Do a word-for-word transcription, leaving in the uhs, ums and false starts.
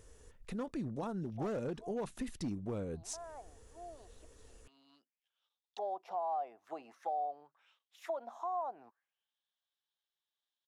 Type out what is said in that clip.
cannot be one word or fifty words. 菠菜回放歡看